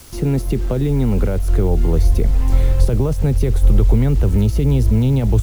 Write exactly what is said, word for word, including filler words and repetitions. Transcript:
по Ленинградской области. Согласно тексту документа, внесение изменений об